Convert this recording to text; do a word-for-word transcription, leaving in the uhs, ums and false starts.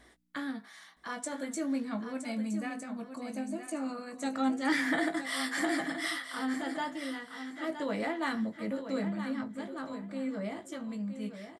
À, à, cho tới trường mình học môn này mình giao cho một cô chăm sóc cho cho con ra. À, thật ra thì là hai tuổi á là một cái độ tuổi mà đi học rất là ok rồi á. Trường mình thì